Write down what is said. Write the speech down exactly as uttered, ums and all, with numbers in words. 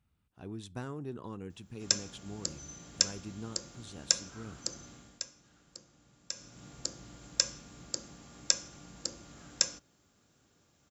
I was bound and honored to pay the next morning, and I did not possess a groan.